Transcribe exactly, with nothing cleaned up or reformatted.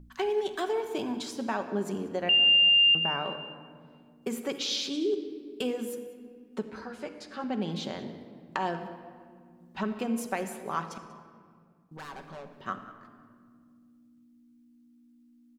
I mean, the other thing just about Lizzie that I about is that she is the perfect combination of pumpkin spice latte, radical punk.